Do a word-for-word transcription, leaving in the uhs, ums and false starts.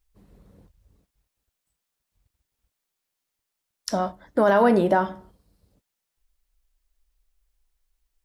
好，那我来问你一道。